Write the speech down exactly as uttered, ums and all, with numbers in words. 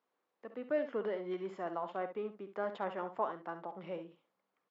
The People included in The list Are Law Shau Ping Peter Chia Cheong Fook and Tan Tong Hye